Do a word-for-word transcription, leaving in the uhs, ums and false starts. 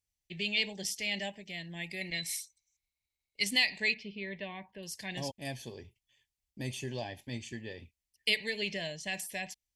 being able to stand up again, my goodness. Isn't that great to hear, Doc? Those kind of... Oh, absolutely. Makes your life, makes your day. It really does. That's, that's